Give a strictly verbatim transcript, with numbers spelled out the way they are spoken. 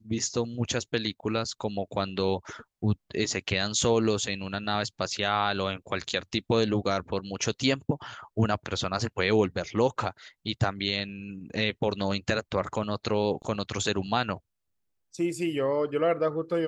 visto muchas películas como cuando u- eh, se quedan solos en una nave espacial o en cualquier tipo de lugar por mucho tiempo, una persona se puede volver loca y también eh, por no interactuar con otro, con otro ser humano. Sí, sí, yo, yo la verdad justo yo